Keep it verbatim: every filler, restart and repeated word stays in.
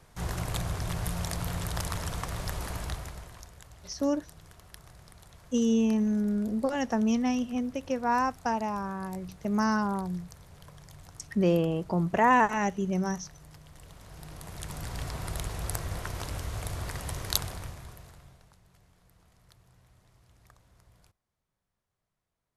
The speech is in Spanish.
Surf. Y mm, bueno, también hay gente que va para el tema de comprar y demás.